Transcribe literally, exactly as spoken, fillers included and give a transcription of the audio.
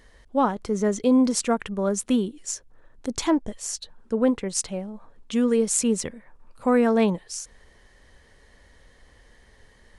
What is as indestructible as these? The Tempest, The Winter's Tale, Julius Caesar, Coriolanus.